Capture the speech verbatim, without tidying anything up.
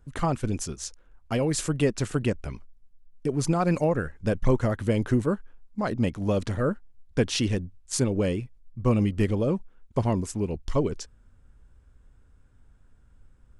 Confidences. I always forget to forget them. It was not in order that Pocock Vancouver might make love to her, that she had sent away Bonamy Bigelow, the harmless little poet.